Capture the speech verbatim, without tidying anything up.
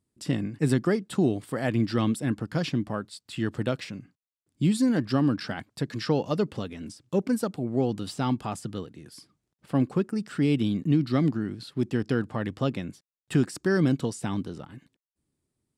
ten is a great tool for adding drums and percussion parts to your production. Using a drummer track to control other plugins opens up a world of sound possibilities. From quickly creating new drum grooves with your third-party plugins to experimental sound design.